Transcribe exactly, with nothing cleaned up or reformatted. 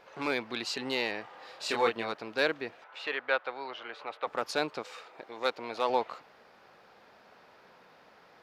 Мы были сильнее сегодня в этом дерби. Все ребята выложились на сто процентов. В этом и залог